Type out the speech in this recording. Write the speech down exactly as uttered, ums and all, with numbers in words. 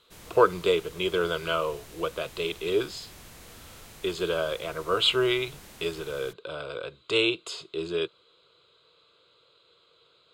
important date, but neither of them know what that date is. Is it an anniversary? Is it a, a, a date? Is it